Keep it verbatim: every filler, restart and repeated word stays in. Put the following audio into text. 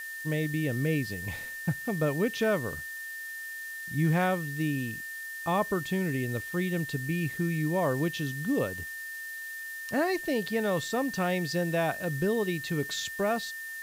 may be amazing, but whichever, you have the opportunity and the freedom to be who you are, which is good. And I think, you know, sometimes in that ability to express